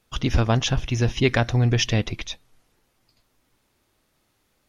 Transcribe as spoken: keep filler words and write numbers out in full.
die Verwandtschaft dieser vier Gattungen bestätigt.